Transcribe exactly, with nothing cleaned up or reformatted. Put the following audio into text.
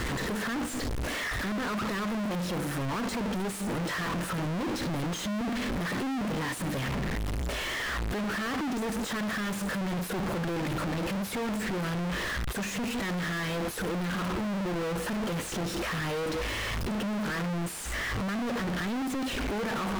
gefasst, aber auch darum, welche Worte, Gesten und Taten von Mitmenschen nach innen gelassen werden. Blockaden dieses Chakras können zu Problemen der Kommunikation führen, zu Schüchternheit, zu innerer Unruhe, Vergesslichkeit, Ignoranz, Mangel an Einsicht oder auch